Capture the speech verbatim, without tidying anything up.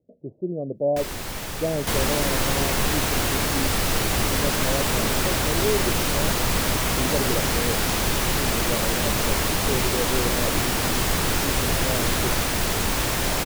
just sitting on the bike, going for an hour and a half, and that's my outcome. It's a little bit different. You've got to get up there. You've got to get up there.